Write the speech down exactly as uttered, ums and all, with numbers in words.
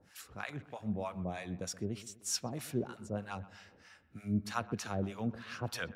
freigesprochen worden, weil das Gericht Zweifel an seiner Tatbeteiligung hatte.